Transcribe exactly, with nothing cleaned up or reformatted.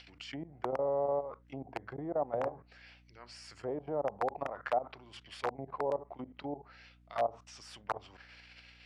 случай да интегрираме да. свежа работна ръка, трудоспособни хора, които а, с образование